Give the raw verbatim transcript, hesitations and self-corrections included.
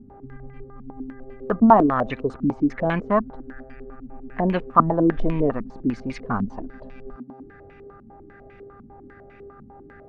the biological species concept, and the phylogenetic species concept.